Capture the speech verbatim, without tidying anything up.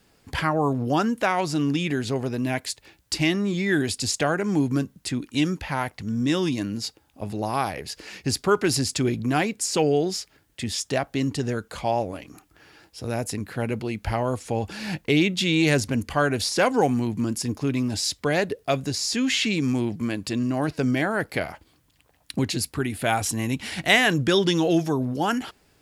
power one thousand leaders over the next ten years to start a movement to impact millions of lives. His purpose is to ignite souls to step into their calling. So that's incredibly powerful. A G has been part of several movements, including the spread of the sushi movement in North America, which is pretty fascinating, and building over one